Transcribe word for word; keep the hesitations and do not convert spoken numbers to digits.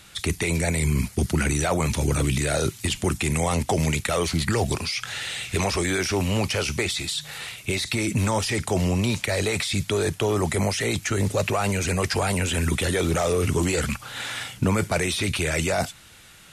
que tengan en popularidad o en favorabilidad es porque no han comunicado sus logros. Hemos oído eso muchas veces. Es que no se comunica el éxito de todo lo que hemos hecho en cuatro años, en ocho años, en lo que haya durado el gobierno. No me parece que haya